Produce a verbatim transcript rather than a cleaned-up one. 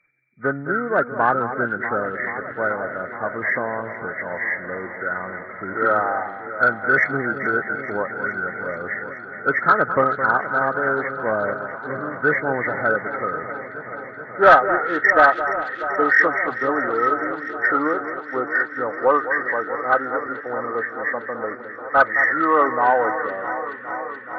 The new, like, modern thing in shows is to play, like, a cover song, so it's all slowed down and creepy. Yeah. And this movie did it for any of those. It's kind of burnt out nowadays, but mm-hmm. this one was ahead of the curve. Yeah, it's got, there's some familiarity to it, which, you know, works. It's like, how do you get people into this for something they have zero knowledge of?